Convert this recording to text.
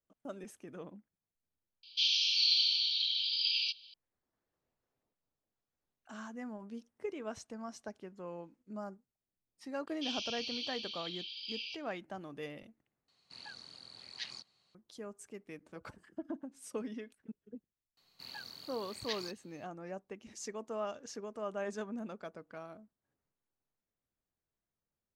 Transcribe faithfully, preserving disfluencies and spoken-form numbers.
なんですけど、ああ、でもびっくりはしてましたけど、まあ、違う国で働いてみたいとかは言言ってはいたので、気をつけてとかそういう感じで、そうそうですね。あの、やってき仕事は仕事は大丈夫なのかとか、